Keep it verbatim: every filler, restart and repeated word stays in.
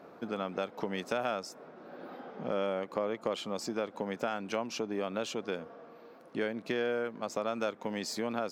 میدونم در کمیته هست، کار کارشناسی در کمیته انجام شده یا نشده، یا اینکه مثلا در کمیسیون هست